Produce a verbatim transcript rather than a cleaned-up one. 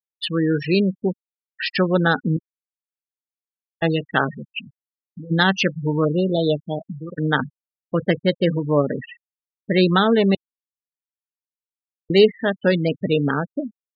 свою жінку, що вона, як кажучи, наче б говорила, яка дурна. Отаке ти говориш. Приймали ми лиха, то й не приймати.